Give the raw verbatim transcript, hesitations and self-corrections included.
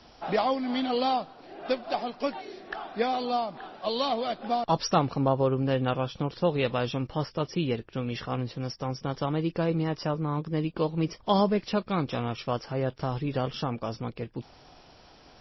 بعون من الله تفتح القدس يا الله الله أكبر. Ապստամբ խմբավորումներն առաջնորդող եւ այժմ փաստացի երկրում իշխանությունը ստանձնած Ամերիկայի Միացյալ Նահանգների կողմից ահաբեկչական ճանաչված Հայաթ Թահրիր ալ-Շամ կազմակերպությունը